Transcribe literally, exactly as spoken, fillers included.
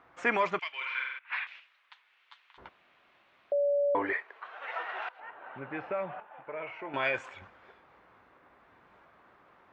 И можно побольше. Написал? Прошу, маэстро.